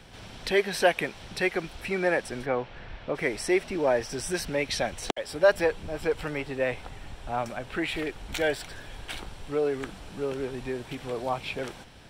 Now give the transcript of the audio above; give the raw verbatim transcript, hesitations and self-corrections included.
take a second, take a few minutes and go, okay, safety-wise, does this make sense? All right, so that's it. That's it for me today. Um, I appreciate you guys, really, really, really do, the people that watch